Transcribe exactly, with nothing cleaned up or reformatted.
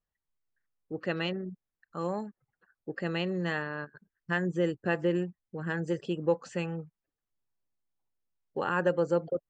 وكمان اه وكمان آه، هنزل بادل وهنزل كيك بوكسينج، وقاعدة بظبط